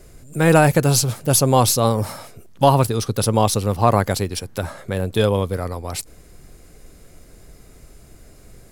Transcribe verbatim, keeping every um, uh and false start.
Meillä ehkä tässä, tässä maassa on vahvasti usko tässä maassa on harhakäsitys, että meidän työvoimaviranomaiset